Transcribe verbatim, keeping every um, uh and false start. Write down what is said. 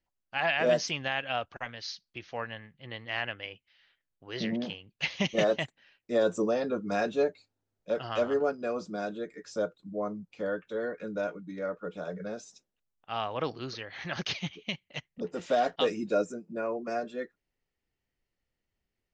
I, I haven't seen that uh, premise before in an, in an anime. Wizard Mhm. King. Yeah, it's, yeah, it's a land of magic. E- Uh, Everyone knows magic except one character, and that would be our protagonist. uh, what a loser. Okay. But the fact that Oh, he doesn't know magic